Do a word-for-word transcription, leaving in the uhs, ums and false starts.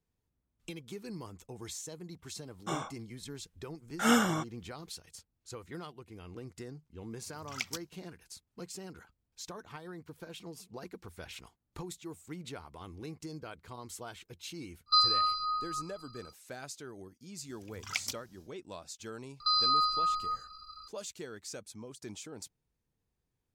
In a given month, over seventy percent of LinkedIn users don't visit leading job sites. So if you're not looking on LinkedIn, you'll miss out on great candidates like Sandra. Start hiring professionals like a professional. Post your free job on linkedin dot com slash achieve today. There's never been a faster or easier way to start your weight loss journey than with PlushCare. PlushCare accepts most insurance.